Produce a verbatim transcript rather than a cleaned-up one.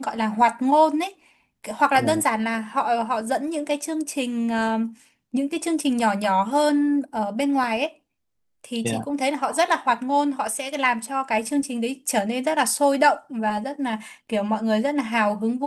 gọi là hoạt ngôn ấy. Cái- hoặc là đơn Ừ. giản là họ họ dẫn những cái chương trình ờ, những cái chương trình nhỏ nhỏ hơn ở bên ngoài ấy, thì chị Dạ. cũng thấy là họ rất là hoạt ngôn, họ sẽ làm cho cái chương trình đấy trở nên rất là sôi động và rất là kiểu mọi người rất là hào hứng